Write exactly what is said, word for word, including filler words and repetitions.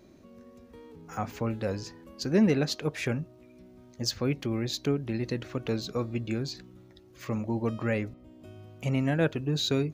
uh, folders. So then the last option is for you to restore deleted photos or videos from Google Drive, and in order to do so